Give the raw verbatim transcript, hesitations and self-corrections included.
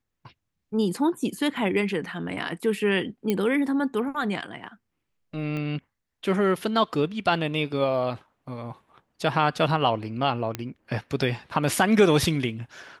你从几岁开始认识的他们呀？就是你都认识他们多少年了呀？嗯，就是分到隔壁班的那个，呃，叫他叫他老林嘛，老林，哎，不对，他们三个都姓林。